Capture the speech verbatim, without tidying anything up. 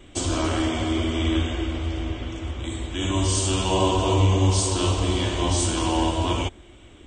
اهدنا الصراط المستقيم صراط